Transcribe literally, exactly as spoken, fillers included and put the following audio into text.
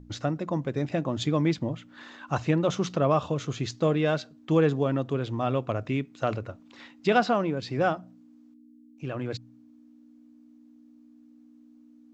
constante competencia consigo mismos, haciendo sus trabajos, sus historias, tú eres bueno, tú eres malo, para ti, tal, tal, tal. Llegas a la universidad y la universidad